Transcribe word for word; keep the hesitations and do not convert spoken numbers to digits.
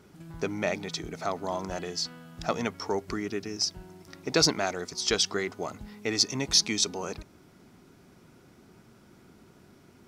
the magnitude of how wrong that is, how inappropriate it is. It doesn't matter if it's just grade one. It is inexcusable at